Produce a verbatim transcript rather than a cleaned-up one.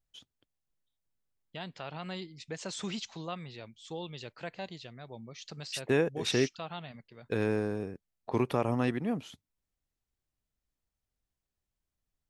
Yani tarhanayı mesela su hiç kullanmayacağım. Su olmayacak. Kraker yiyeceğim ya bomboş. Ta- Mesela İşte şey boş tarhana yemek gibi. e, kuru tarhanayı biliyor musun?